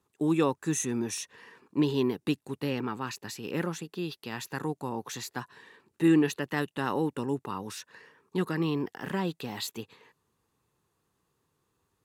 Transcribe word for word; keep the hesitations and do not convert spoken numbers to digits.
Ujo kysymys, mihin pikku Teema vastasi, erosi kiihkeästä rukouksesta, pyynnöstä täyttää outo lupaus, joka niin räikeästi